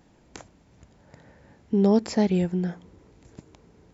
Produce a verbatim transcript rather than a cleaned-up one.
но царевна